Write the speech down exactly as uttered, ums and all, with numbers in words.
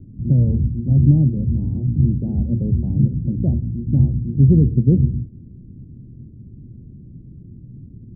So, like magic now, we've got a baseline that's synced up. Now, specific to this